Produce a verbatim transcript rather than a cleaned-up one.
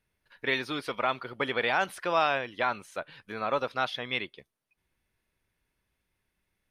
реализуется в рамках Боливарианского альянса для народов нашей Америки.